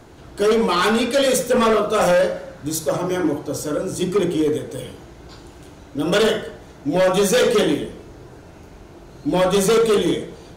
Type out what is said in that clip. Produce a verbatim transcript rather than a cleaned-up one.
कई मानी के लिए इस्तेमाल होता है जिसको हमें मुख्तसरन जिक्र किए देते हैं। नंबर एक, मौजिज़े के लिए, मौजिज़े के लिए